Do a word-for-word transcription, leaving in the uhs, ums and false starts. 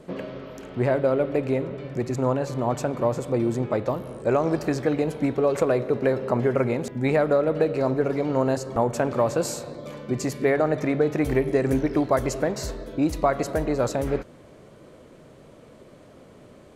We have developed a game which is known as Noughts and Crosses by using Python. Along with physical games, people also like to play computer games. We have developed a computer game known as Noughts and Crosses, which is played on a three by three grid. There will be two participants. Each participant is assigned with